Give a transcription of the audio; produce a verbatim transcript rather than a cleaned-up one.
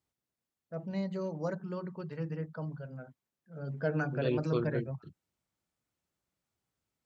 अपने जो वर्कलोड को धीरे धीरे कम करना अ, करना करे मतलब बिल्कुल करेगा। बिल्कुल।